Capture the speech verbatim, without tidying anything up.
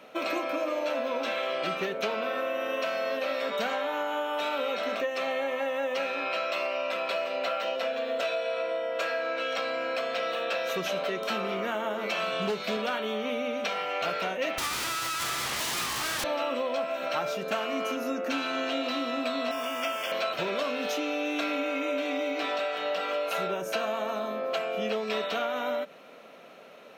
心を受け止めたくてそして君が僕らに与えた明日に続くこの道翼広げた